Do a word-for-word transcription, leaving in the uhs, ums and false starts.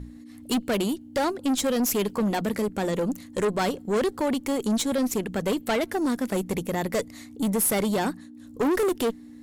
இப்படி term insurance எடுக்கும் நபர்கள் பலரும் ரூபாய் ஒரு கோடிக்கு இன்சூரன்ஸ் எடுப்பதை வழக்கமாக வைத்திருக்கிறார்கள். இது சரியா? உங்களுக்கு